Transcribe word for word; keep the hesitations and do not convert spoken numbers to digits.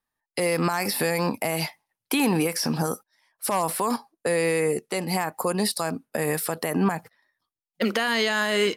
øh, markedsføring af din virksomhed for at få øh, den her kundestrøm øh, for Danmark? Jamen, der er jeg